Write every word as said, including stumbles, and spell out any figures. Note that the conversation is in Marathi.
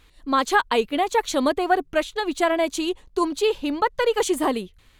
माझ्या ऐकण्याच्या क्षमतेवर प्रश्न विचारण्याची तुमची हिंमत तरी कशी झाली?